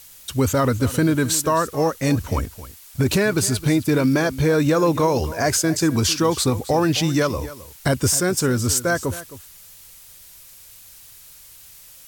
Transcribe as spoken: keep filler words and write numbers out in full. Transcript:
without a definitive start or end point. The canvas is painted a matte pale yellow gold, accented with strokes of orangey yellow. At the center is a stack of